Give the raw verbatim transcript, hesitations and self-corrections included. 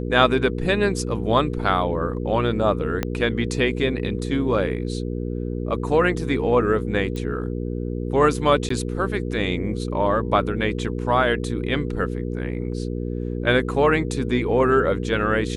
Now, the dependence of one power on another can be taken in two ways, according to the order of nature. Forasmuch as perfect things are by their nature prior to imperfect things, and according to the order of generation.